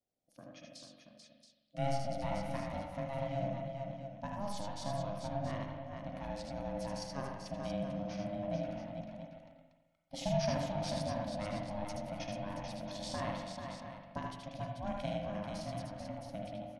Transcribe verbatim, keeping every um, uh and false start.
functions. This is very effective for any but also acceptable for a man, because it allows us tasks to make emotionally manipulated. The social forces not depend on artificial matters for society, but to keep working on these things without thinking